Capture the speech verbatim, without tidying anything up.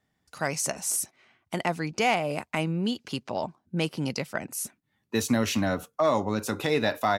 crisis. And every day I meet people making a difference. This notion of, oh, well, it's okay that five